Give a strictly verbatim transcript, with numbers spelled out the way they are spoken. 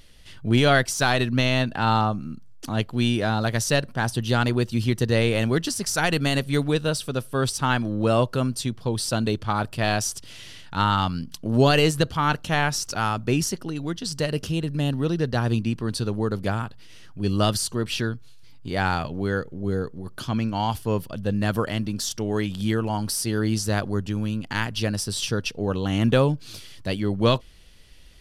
We are excited, man. Um, like we, uh, like I said, Pastor Johnny with you here today, and we're just excited, man. If you're with us for the first time, welcome to Post Sunday Podcast. Um, what is the podcast? Uh, basically, we're just dedicated, man, really to diving deeper into the Word of God. We love Scripture. Yeah, we're we're we're coming off of the Never Ending Story year-long series that we're doing at Genesis Church Orlando. That you're welcome.